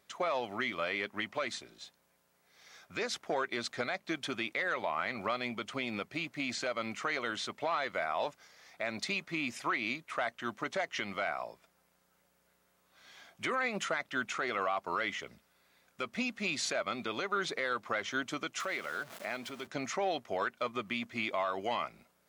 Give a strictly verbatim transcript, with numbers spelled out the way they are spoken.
twelve relay it replaces. This port is connected to the air line running between the P P seven trailer supply valve and T P three tractor protection valve. During tractor-trailer operation, the P P seven delivers air pressure to the trailer and to the control port of the B P R one.